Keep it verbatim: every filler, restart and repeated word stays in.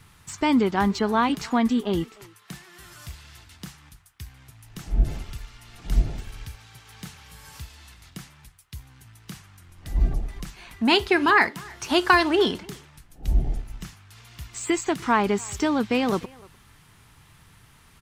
Suspended on July twenty-eighth. Make your mark. Take our lead. CISA Pride is still available.